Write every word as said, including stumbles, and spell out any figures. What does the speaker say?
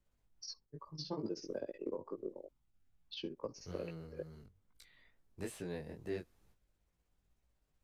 そういう感じなんですね、医学部の就活スうータイルって。ん。ですね。で、